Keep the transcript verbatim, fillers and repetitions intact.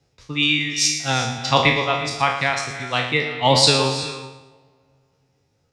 Please um, tell people about this podcast if you like it. Also,